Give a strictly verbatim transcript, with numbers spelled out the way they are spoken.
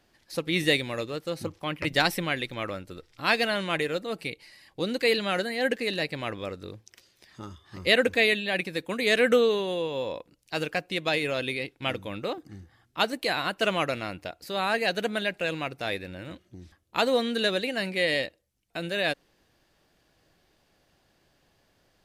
ಸ್ವಲ್ಪ ಈಸಿಯಾಗಿ ಮಾಡೋದು ಅಥವಾ ಸ್ವಲ್ಪ ಕ್ವಾಂಟಿಟಿ ಜಾಸ್ತಿ ಮಾಡಲಿಕ್ಕೆ ಮಾಡುವಂಥದ್ದು. ಆಗ ನಾನು ಮಾಡಿರೋದು ಓಕೆ, ಒಂದು ಕೈಯಲ್ಲಿ ಮಾಡೋದನ್ನ ಎರಡು ಕೈಯಲ್ಲಿ ಯಾಕೆ ಮಾಡಬಾರ್ದು, ಎರಡು ಕೈಯಲ್ಲಿ ಅಡಿಕೆ ತೆಕ್ಕೊಂಡು ಎರಡು ಅದರ ಕತ್ತಿಯ ಬಾಯಿ ಇರೋ ಅಲ್ಲಿಗೆ ಮಾಡಿಕೊಂಡು ಅದಕ್ಕೆ ಆ ಥರ ಮಾಡೋಣ ಅಂತ. ಸೊ ಹಾಗೆ ಅದರ ಮೇಲೆ ಟ್ರಯಲ್ ಮಾಡ್ತಾ ಇದ್ದೆ ನಾನು. ಅದು ಒಂದು ಲೆವೆಲ್ಗೆ ನನಗೆ ಅಂದರೆ